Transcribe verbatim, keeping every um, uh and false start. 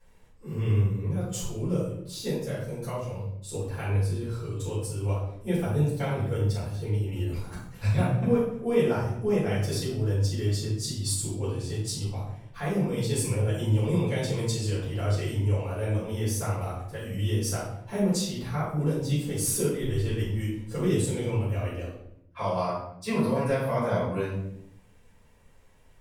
嗯，那除了现在跟高雄所谈的这些合作之外，因为反正刚刚你都已经讲了一些秘密了嘛，那未未来未来这些无人机的一些技术或者一些计划，还有没有一些什么样的应用？因为我们刚才前面其实有提到一些应用啊，在农业上啊，在渔业上，还有没有其他无人机可以涉猎的一些领域？可不可以也顺便跟我们聊一聊？好啊，基本中在发展无人